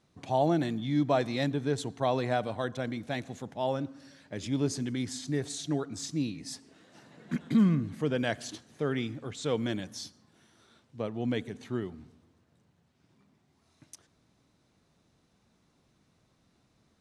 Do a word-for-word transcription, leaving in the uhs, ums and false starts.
pollen, and you, by the end of this, will probably have a hard time being thankful for pollen as you listen to me sniff, snort, and sneeze for the next thirty or so minutes, but we'll make it through.